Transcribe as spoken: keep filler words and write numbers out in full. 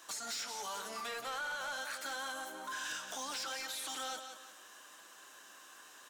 шуағыңмен ақтап қол жайып сұрат